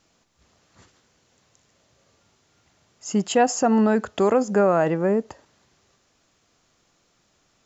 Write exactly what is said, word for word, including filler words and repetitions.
сейчас со мной кто разговаривает